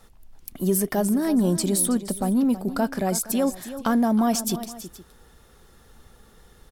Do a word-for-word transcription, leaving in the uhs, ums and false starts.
Языкознание интересует топонимику как раздел ономастики.